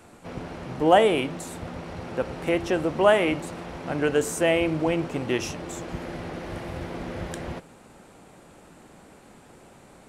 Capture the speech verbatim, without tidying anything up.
blades, the pitch of the blades, under the same wind conditions.